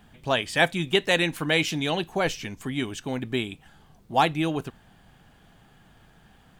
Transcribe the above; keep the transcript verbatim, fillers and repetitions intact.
place. After you get that information, the only question for you is going to be, why deal with the